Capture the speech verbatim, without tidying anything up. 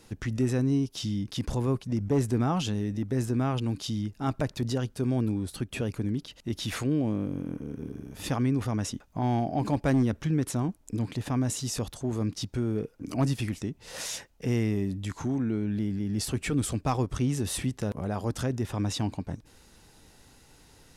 depuis des années qui, qui provoquent des baisses de marge, et des baisses de marge donc, qui impactent directement nos structures économiques et qui font euh, fermer nos pharmacies. En, en campagne, il n'y a plus de médecins, donc les pharmacies se retrouvent un petit peu en difficulté. Et du coup, le, les, les structures ne sont pas reprises suite à, à la retraite des pharmaciens en campagne.